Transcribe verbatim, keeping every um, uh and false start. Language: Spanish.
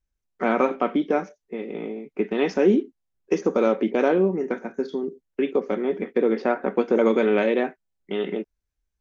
Agarrás papitas eh, que tenés ahí, esto para picar algo mientras te haces un rico fernet. Espero que ya te has puesto la coca en la heladera.